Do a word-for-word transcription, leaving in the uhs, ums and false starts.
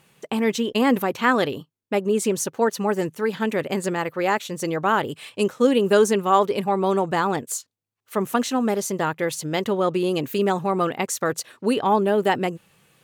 energy, and vitality. Magnesium supports more than three hundred enzymatic reactions in your body, including those involved in hormonal balance. From functional medicine doctors to mental well-being and female hormone experts, we all know that magnesium